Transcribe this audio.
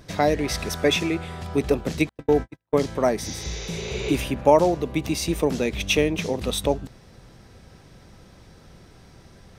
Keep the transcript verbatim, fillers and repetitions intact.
high risk, especially with unpredictable Bitcoin prices. If he borrowed the B T C from the exchange or the stock